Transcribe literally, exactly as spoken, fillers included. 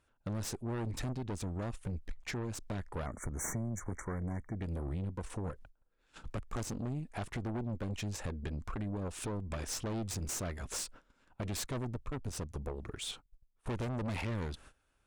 unless it were intended as a rough and picturesque background for the scenes which were enacted in the arena before it. But presently, after the wooden benches had been pretty well filled by slaves and Sagoths, I discovered the purpose of the boulders, for then the Mahars,